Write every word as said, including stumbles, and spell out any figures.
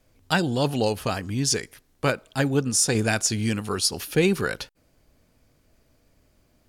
I love lo-fi music, but I wouldn't say that's a universal favorite.